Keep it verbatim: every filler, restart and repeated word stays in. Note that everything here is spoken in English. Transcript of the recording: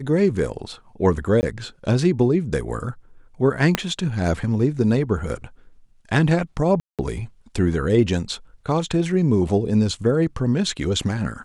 The Grayvilles, or the Greggs, as he believed they were, were anxious to have him leave the neighborhood, and had probably, through their agents, caused his removal in this very promiscuous manner.